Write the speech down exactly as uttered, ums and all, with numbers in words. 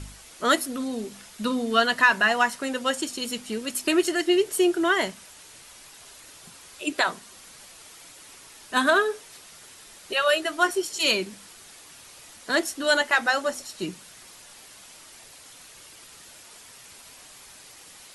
Antes do, do ano acabar, eu acho que eu ainda vou assistir esse filme. Esse filme é de dois mil e vinte e cinco, não é? Então. Aham. Uhum, eu ainda vou assistir ele. Antes do ano acabar, eu vou assistir.